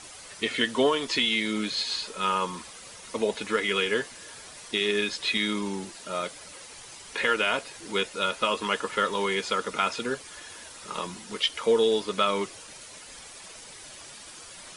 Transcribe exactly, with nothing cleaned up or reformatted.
if you're going to use um, a voltage regulator, is to uh, pair that with a thousand microfarad low A S R capacitor, um, which totals about